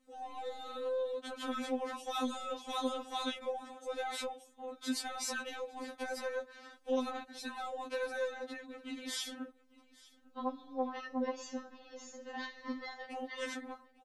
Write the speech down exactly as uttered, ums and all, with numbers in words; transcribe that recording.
哦，我还以为小意思的，那个什么。